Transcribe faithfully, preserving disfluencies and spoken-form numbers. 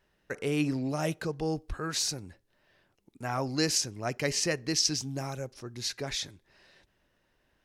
a likable person. Now listen, like I said, this is not up for discussion.